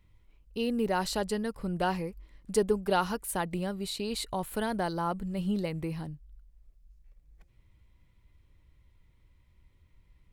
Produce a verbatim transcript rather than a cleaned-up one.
ਇਹ ਨਿਰਾਸ਼ਾਜਨਕ ਹੁੰਦਾ ਹੈ ਜਦੋਂ ਗ੍ਰਾਹਕ ਸਾਡੀਆਂ ਵਿਸ਼ੇਸ਼ ਔਫ਼ਰਾਂ ਦਾ ਲਾਭ ਨਹੀਂ ਲੈਂਦੇ ਹਨ।